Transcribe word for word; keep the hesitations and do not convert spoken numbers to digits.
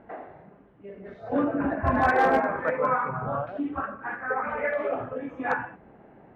Untuk pembayaran sewa sifat acara Indonesia